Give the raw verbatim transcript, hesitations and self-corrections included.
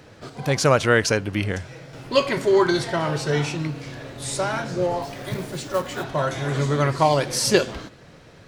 Thanks so much. Very excited to be here. Looking forward to this conversation. Sidewalk Infrastructure Partners, and we're going to call it S I P.